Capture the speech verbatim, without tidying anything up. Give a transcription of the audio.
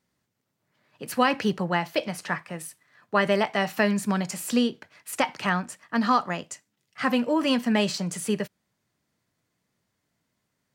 It's why people wear fitness trackers, why they let their phones monitor sleep, step count, and heart rate. Having all the information to see the